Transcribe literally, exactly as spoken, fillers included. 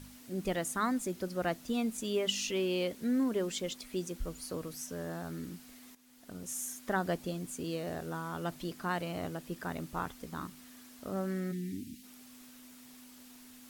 interesant, ei toți vor atenție și nu reușește fizic profesorul să, să tragă atenție la, la, fiecare, la fiecare în parte, da. Um,